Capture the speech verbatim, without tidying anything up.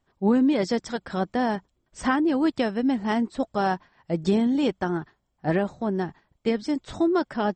Wemi Jachakada, Sani Wika Women Land took a Genli Tang, Rahona, Debsin Tomaka